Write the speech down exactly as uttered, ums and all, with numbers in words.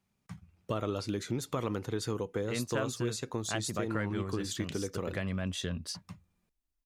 Para las elecciones parlamentarias europeas, toda Suecia consiste en un único distrito electoral.